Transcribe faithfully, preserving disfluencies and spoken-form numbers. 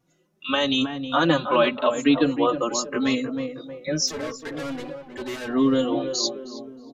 Many unemployed African workers remained enslaved to their rural homes.